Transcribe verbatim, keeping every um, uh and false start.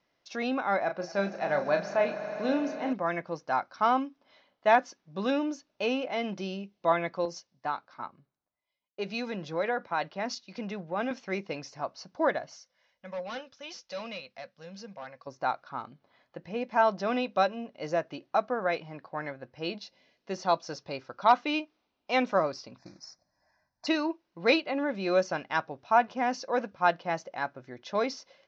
Stream our episodes at our website, blooms and barnacles dot com. That's blooms and barnacles dot com. If you've enjoyed our podcast, you can do one of three things to help support us. Number one, please donate at blooms and barnacles dot com. The PayPal donate button is at the upper right-hand corner of the page. This helps us pay for coffee and for hosting fees. Two, rate and review us on Apple Podcasts or the podcast app of your choice.